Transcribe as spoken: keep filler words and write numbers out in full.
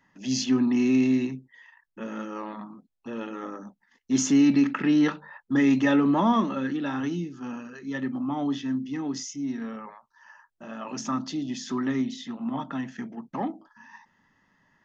visionner, euh, euh, essayer d'écrire, mais également, euh, il arrive, euh, il y a des moments où j'aime bien aussi euh, euh, ressentir du soleil sur moi quand il fait beau temps.